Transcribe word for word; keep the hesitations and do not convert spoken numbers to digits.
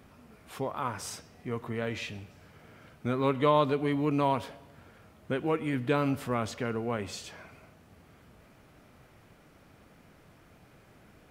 for us, your creation. And that, Lord God, that we would not let what you've done for us go to waste.